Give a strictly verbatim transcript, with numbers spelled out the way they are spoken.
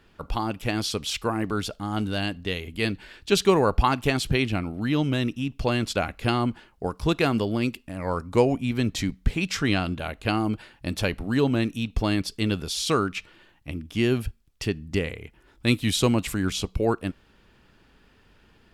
our podcast subscribers on that day. Again, just go to our podcast page on real men eat plants dot com or click on the link, or go even to patreon dot com and type Real Men Eat Plants into the search and give today. Thank you so much for your support, and